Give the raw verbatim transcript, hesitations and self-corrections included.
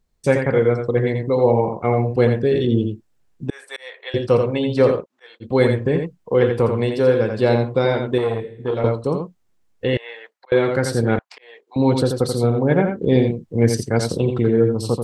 de carreras, por ejemplo, a un puente y desde el tornillo del puente o el tornillo de la llanta de- del auto eh, puede ocasionar que muchas personas mueran, en, en este caso, incluidos nosotros.